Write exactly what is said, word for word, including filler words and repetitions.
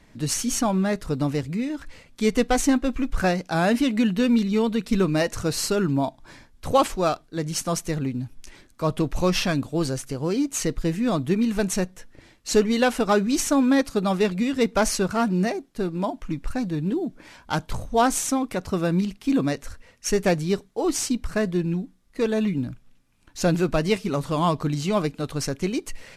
de six cents mètres d'envergure qui était passé un peu plus près, à un virgule deux million de kilomètres seulement, trois fois la distance Terre-Lune. Quant au prochain gros astéroïde, c'est prévu en deux mille vingt-sept. Celui-là fera huit cents mètres d'envergure et passera nettement plus près de nous, à trois cent quatre-vingt mille kilomètres, c'est-à-dire aussi près de nous que la Lune. Ça ne veut pas dire qu'il entrera en collision avec notre satellite,